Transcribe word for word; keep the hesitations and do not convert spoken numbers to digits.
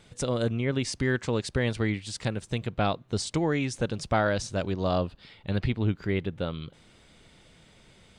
It's a nearly spiritual experience where you just kind of think about the stories that inspire us, that we love, and the people who created them.